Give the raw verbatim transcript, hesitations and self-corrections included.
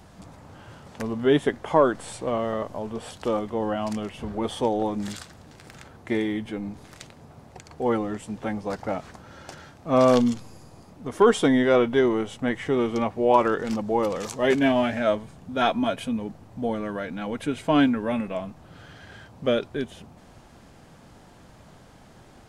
Well, the basic parts, uh, I'll just uh, go around. There's a whistle and gauge and oilers and things like that. Um, the first thing you got to do is make sure there's enough water in the boiler. Right now I have that much in the boiler right now, which is fine to run it on, but it's